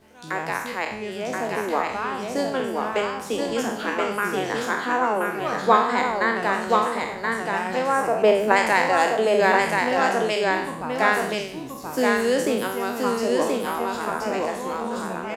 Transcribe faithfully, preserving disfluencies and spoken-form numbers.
อากาศถ่ายได้สะดวกซึ่งมันเป็นสิ่งที่สำคัญมากๆเลยนะคะถ้าเราวางแผนด้านการวางแผนด้านการไม่ว่าจะเป็นรายจ่ายแต่ละเดือนรายจ่ายไม่ว่าจะเป็นการเป็นซื้อสิ่งอำนวยความสะดวกซื้อสิ่งอำนวยความสะดวก